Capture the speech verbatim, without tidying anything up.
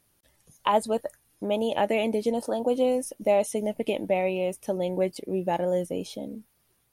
As with many other indigenous languages, there are significant barriers to language revitalization.